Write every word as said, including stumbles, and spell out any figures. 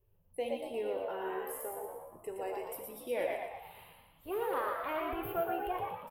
Thank you. I'm so delighted to be here. Yeah, and before we get